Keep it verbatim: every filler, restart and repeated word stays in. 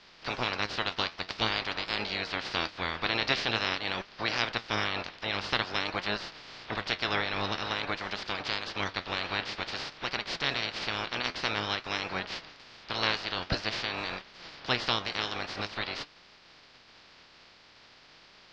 component. That's sort of like the client or the end user software. But in addition to that, you know, we have defined, you know, a set of languages. In particular, you know, a, a language we're just calling Janus Markup Language, which is like an extend H T M L, an X M L-like language that allows you to position and place all the elements in the three D